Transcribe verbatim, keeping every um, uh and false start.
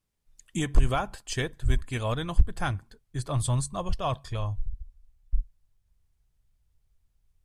Ihr Privatjet wird gerade noch betankt, ist ansonsten aber startklar.